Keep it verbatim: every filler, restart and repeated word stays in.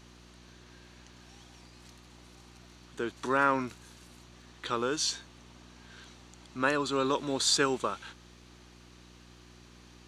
Those brown colours. Males are a lot more silver.